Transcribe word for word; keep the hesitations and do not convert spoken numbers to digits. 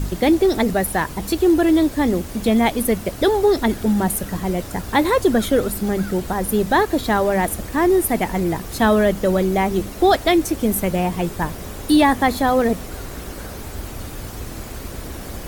gandun albasa a cikin birnin Kano, jana'izar da ɗimbin al'umma suka halatta. Alhaji Bashir Usman Tofa zai baka shawara tsakaninsa da Allah, shawarar da wallahi ko ɗan cikinsa da ya haifa iyaka shawarar